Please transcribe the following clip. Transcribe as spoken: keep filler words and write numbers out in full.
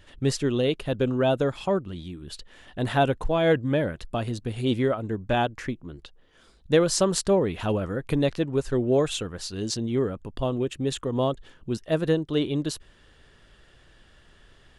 Mister Lake had been rather hardly used, and had acquired merit by his behavior under bad treatment. There was some story, however, connected with her war services in Europe upon which Miss Grammont was evidently indispensable.